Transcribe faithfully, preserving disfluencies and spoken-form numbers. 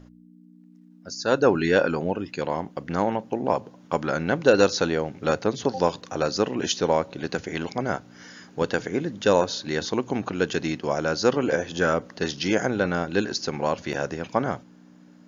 السادة أولياء الأمور الكرام، أبناؤنا الطلاب، قبل أن نبدأ درس اليوم لا تنسوا الضغط على زر الاشتراك لتفعيل القناة وتفعيل الجرس ليصلكم كل جديد، وعلى زر الإعجاب تشجيعا لنا للاستمرار في هذه القناة.